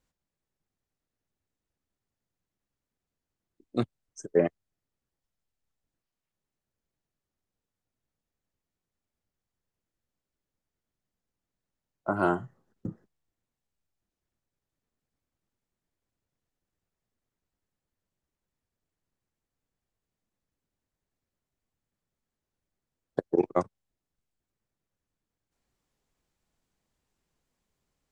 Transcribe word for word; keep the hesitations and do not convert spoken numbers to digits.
Sí. Ajá. Seguro.